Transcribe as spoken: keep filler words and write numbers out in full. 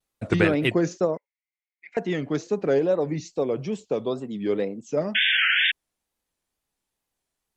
io in questo, infatti io in questo trailer ho visto la giusta dose di violenza